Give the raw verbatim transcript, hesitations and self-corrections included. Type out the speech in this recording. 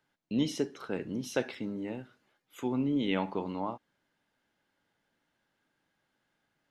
Ni sept traits, ni sa crinière, fournie et encore noire